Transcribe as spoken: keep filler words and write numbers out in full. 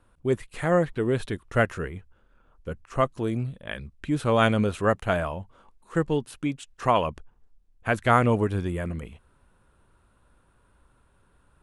With characteristic treachery, the truckling and pusillanimous reptile, crippled speech Trollope, has gone over to the enemy.